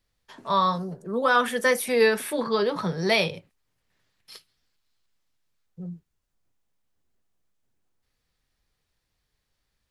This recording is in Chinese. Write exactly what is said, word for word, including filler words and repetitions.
嗯，如果要是再去复合就很累。嗯，